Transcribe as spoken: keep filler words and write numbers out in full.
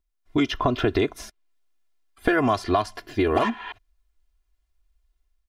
which contradicts Fermat's last theorem.